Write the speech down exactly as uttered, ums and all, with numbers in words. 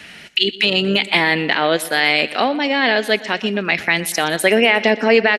beeping, and I was like, oh my God, I was like talking to my friend still, and I was like, okay, I have to call you back.